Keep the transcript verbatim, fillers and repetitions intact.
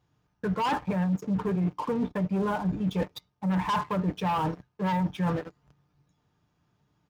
Her godparents included Queen Fadila of Egypt and her half-brother John, Earl German.